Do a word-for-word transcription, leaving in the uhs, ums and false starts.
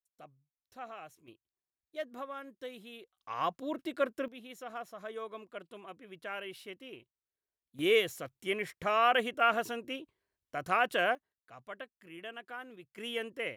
स्तब्धः अस्मि यत् भवान् तैः आपूर्तिकर्तृभिः सह सहयोगं कर्तुम् अपि विचारयिष्यति, ये सत्यनिष्ठारहिताः सन्ति तथा च कपटक्रीडनकान् विक्रीयन्ते।